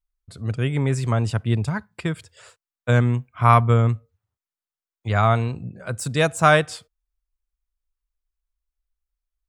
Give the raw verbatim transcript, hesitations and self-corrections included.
mit regelmäßig meine ich, ich habe jeden Tag gekifft, ähm, habe ja n- äh, zu der Zeit